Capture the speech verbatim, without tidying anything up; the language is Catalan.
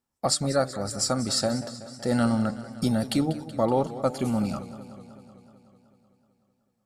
Els miracles de Sant Vicent tenen un inequívoc valor patrimonial.